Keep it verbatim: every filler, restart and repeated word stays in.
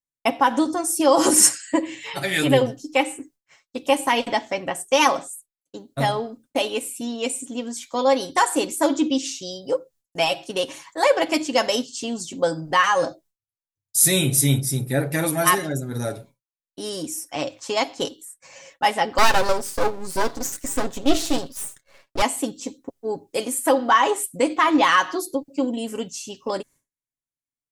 É para adulto ansioso Ai, meu que não Deus. que quer, que quer sair da frente das telas. Ah, Então tem esse, esses livros de colorir. Então, assim, eles são de bichinho, né? Que nem... Lembra que antigamente tinha os de mandala? sim, sim, sim. Quero, quero os mais legais, na verdade. Isso, é, tinha aqueles. Mas agora lançou os outros que são de bichinhos. E assim, tipo, eles são mais detalhados do que um livro de colorir.